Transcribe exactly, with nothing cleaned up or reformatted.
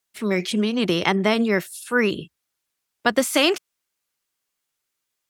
from your community, and then you're free. But the same